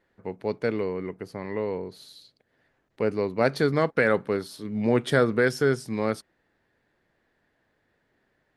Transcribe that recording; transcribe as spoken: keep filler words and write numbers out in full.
popote lo, lo que son los, pues los baches, ¿no? Pero pues muchas veces no es